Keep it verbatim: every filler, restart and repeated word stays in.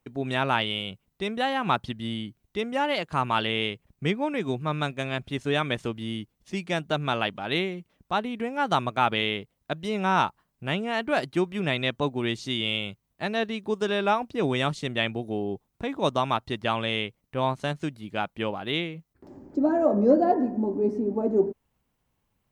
ပိုများလာရင်တင်ပြရမှာဖြစ်ပြီးတင်ပြတဲ့အခါမှာလည်းမိကွန်းတွေကိုမှန်မှန်ကန်ကန်ဖြေဆိုရမယ်ဆိုပြီးစီကံသတ်မှတ်လိုက်ပါတယ်ပါတီတွင်းကသာမကပဲအပြင်ကနိုင်ငံအတွက်အကျိုးပြုနိုင်တဲ့ပုံကိုယ်တွေရှိရင် အန်အယ်လ်ဒီ ကိုယ်စားလှယ်လောင်းအဖြစ်ဝင်ရောက်ရှင်ပြိုင်ဖို့ကိုဖိတ်ခေါ်သွားမှာဖြစ်ကြောင်းလည်းဒေါ်အောင်ဆန်းစုကြည်ကပြောပါတယ်ကျမတို့မျိုးသားဒီမိုကရေစီဘွဲ့ချုပ်